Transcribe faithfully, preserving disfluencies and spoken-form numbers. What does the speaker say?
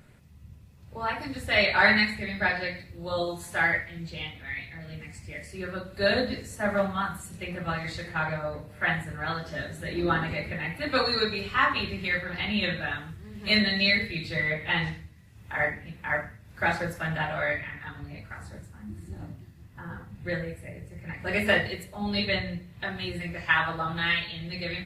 Well, I can just say our Next Giving Project will start in January, early next year. So you have a good several months to think of all your Chicago friends and relatives that you want to get connected. But we would be happy to hear from any of them mm-hmm. in the near future. And our our crossroads fund dot org, I'm Emily at Crossroads Fund. So um, really excited to connect. Like I said, it's only been amazing to have alumni in the Giving